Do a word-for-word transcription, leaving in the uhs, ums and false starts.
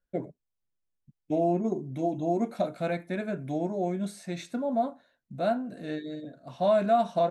Yok, doğru do- doğru ka- karakteri ve doğru oyunu seçtim ama ben e, hala